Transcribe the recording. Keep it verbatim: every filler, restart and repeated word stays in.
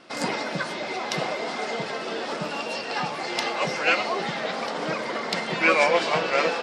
Up for him. Good all, up for him.